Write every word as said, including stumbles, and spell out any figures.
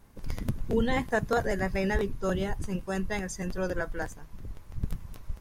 Una estatua de la reina Victoria se encuentra en el centro de la plaza.